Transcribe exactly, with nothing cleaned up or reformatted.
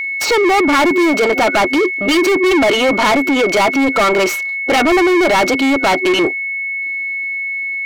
రాష్ట్రంలో Bharatiya Janata party, BJP మరియు భారతీయ జాతీయ కాంగ్రెస్ ప్రబలమైన రాజకీయ పార్టీలు.